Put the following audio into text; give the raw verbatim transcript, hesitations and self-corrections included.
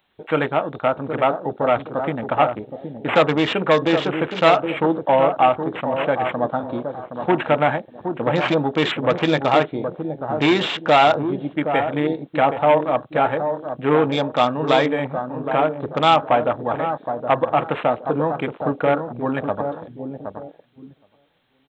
चित्रलेखा उद्घाटन के बाद उपराष्ट्रपति ने कहा कि इस अधिवेशन का उद्देश्य शिक्षा, शोध और आर्थिक समस्या के समाधान की खोज करना है। तो वहीं सीएम भूपेश बघेल ने कहा कि देश का जीडीपी पहले क्या था और अब क्या है, जो नियम कानून लाए गए हैं उनका कितना फायदा हुआ है। अब अर्थशास्त्रियों के खुलकर बोलने का वक्त है।